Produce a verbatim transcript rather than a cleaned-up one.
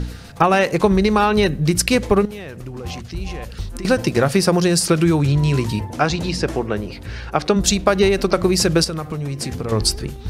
Ale jako minimálně vždycky je pro mě důležitý, že tyhle ty grafy samozřejmě sledují jiní lidi a řídí se podle nich. A v tom případě je to takový sebe se naplňující proroctví.